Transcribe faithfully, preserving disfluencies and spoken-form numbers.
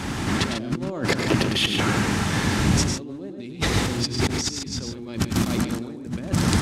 in Florida. It's a little windy, as you can see, so we might be fighting a wind a bit.